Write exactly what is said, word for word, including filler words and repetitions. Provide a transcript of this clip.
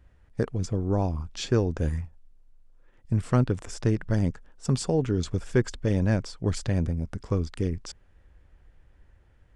It was a raw, chill day. In front of the state bank, some soldiers with fixed bayonets were standing at the closed gates.